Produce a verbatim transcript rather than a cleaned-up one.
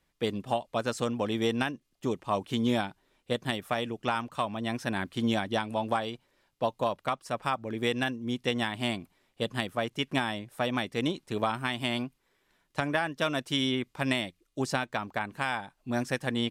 เป็นเพราะประชาชนบริเวณนั้นจูดเผาขี้เหงื่อเฮ็ดให้ไฟลุกลามเข้ามายังสนามขี้เหงื่ออย่างว่องไวประกอบกับสภาพบริเวณนั้นมีแต่หญ้าแห้งเฮ็ดให้ไฟติดง่ายไฟไหม้เทื่อนี้ถือว่าร้ายแรงทางด้านเจ้าหน้าที่แผนกอุตสาหกรรมการค้าเมืองไซธานี